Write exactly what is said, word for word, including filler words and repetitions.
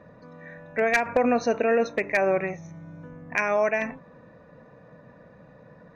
ruega por nosotros los pecadores, ahora